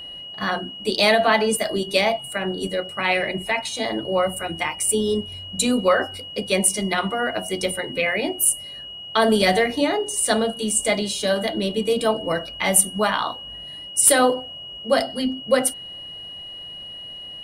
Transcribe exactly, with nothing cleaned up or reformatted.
Um, the antibodies that we get from either prior infection or from vaccine do work against a number of the different variants. On the other hand, some of these studies show that maybe they don't work as well. So what we what's